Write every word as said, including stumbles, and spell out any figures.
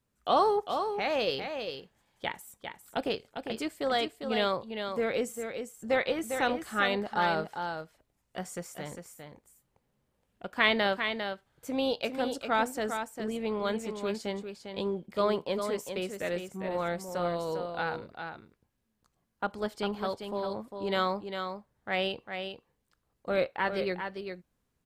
Oh, oh, hey, hey. Yes, yes. Okay, okay. I do feel like, feel you know, like, you know, there is, there is, there is there some, is kind some kind of, of assistance. assistance. A kind of, kind of. To me, it, to comes, me, across it comes across as leaving one situation, one situation and going into going a space, into a space that is more, that is more so, so um, um, uplifting, uplifting helpful, helpful, you know, you know, right, right. Or either or you're, either you're